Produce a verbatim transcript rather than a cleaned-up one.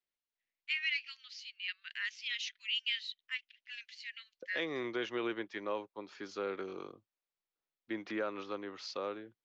É ver aquilo no cinema, assim às escurinhas. Ai, que aquilo impressionou-me tanto. Em dois mil e vinte e nove, quando fizer uh, vinte anos de aniversário.